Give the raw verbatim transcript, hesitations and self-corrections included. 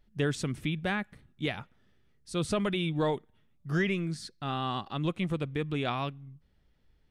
there's some feedback. Yeah. So somebody wrote, greetings, uh, I'm looking for the bibliog...